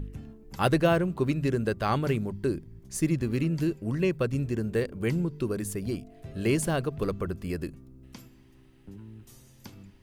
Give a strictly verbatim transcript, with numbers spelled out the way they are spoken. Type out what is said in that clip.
அதுகாறும் குவிந்திருந்த தாமரை மொட்டு சிறிது விரிந்து உள்ளே பதிந்திருந்த வெண்முத்து வரிசையை இலேசாகப் புலப்படுத்தியது.